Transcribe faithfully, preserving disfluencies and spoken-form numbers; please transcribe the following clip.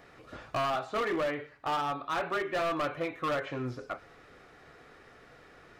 Uh, so anyway, um, I break down my paint corrections